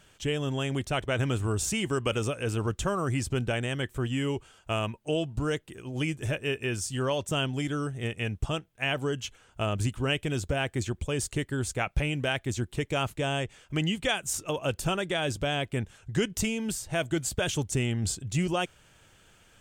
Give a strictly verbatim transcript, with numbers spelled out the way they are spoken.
Jalen Lane, we talked about him as a receiver, but as a, as a returner, he's been dynamic for you. Um, Olbrich lead, is your all-time leader in, in punt average. Um, Zeke Rankin is back as your place kicker. Scott Payne back as your kickoff guy. I mean, you've got a, a ton of guys back, and good teams have good special teams. Do you like